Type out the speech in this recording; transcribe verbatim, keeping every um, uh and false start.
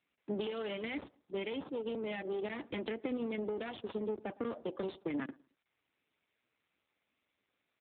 Dioenez, bereizi egin behar dira entretenimendura zuzendutako ekoizpenak.